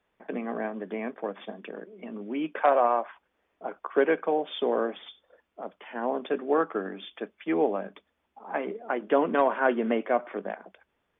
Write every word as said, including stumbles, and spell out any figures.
happening around the Danforth Center, and we cut off a critical source of talented workers to fuel it, I, I don't know how you make up for that.